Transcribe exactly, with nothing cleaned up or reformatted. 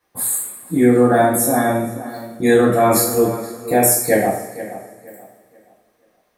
Eurodance and Eurotrans group Cascada.